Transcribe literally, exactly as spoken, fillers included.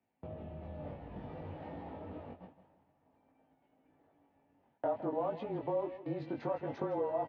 After launching your boat, ease the truck and trailer off